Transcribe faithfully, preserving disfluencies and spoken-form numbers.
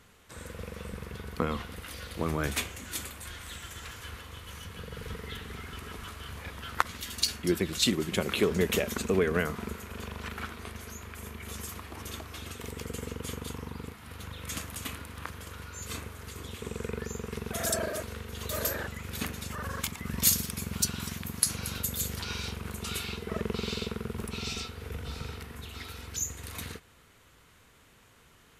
Well, one way. You would think the cheetah would be trying to kill a meerkat. It's the other way around.